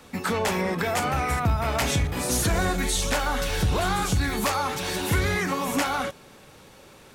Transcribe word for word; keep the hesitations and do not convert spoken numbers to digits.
Kogaś sebičná, lážlivá, výrovná.